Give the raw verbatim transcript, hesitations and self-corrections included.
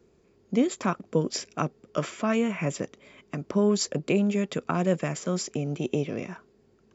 these tugboats are A fire hazard and pose A danger to other vessels in the area